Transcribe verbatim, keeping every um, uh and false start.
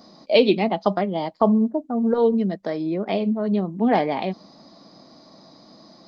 Ý gì nói là không phải là không có công luôn, nhưng mà tùy vô em thôi, nhưng mà vấn đề là em